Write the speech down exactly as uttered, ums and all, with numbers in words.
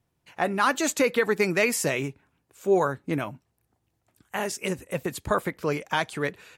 And not just take everything they say for, you know, as if, if it's perfectly accurate,